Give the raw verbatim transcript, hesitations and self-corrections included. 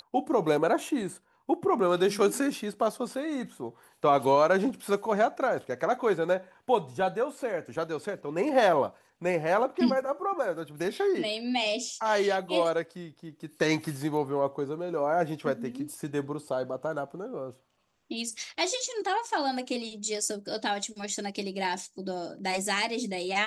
O problema era X. O problema deixou de ser X, passou a ser Y. Então agora a gente precisa correr atrás, porque é aquela coisa, né? Pô, já deu certo, já deu certo, então nem rela. Nem rela porque vai dar problema. Então, tipo, deixa aí. Nem mexe. Aí agora que, que, que tem que desenvolver uma coisa melhor, a gente vai ter que se debruçar e batalhar pro negócio. Isso. A gente não estava falando aquele dia sobre. Eu estava te mostrando aquele gráfico do- das áreas da I A.